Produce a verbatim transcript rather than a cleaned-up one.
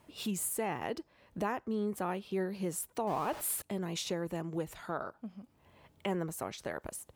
he said, that means I hear his thoughts and I share them with her mm-hmm. and the massage therapist.